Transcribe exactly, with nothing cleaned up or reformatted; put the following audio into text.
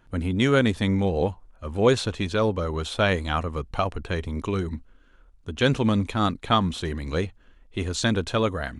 When he knew anything more, a voice at his elbow was saying out of a palpitating gloom, "The gentleman can't come, seemingly. He has sent a telegram."